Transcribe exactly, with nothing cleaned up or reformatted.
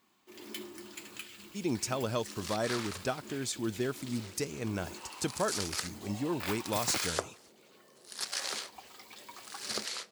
Leading telehealth provider with doctors who are there for you day and night to partner with you in your weight loss journey.